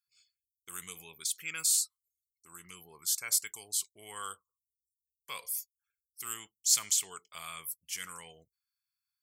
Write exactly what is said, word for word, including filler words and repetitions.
the removal of his penis, the removal of his testicles, or both, through some sort of general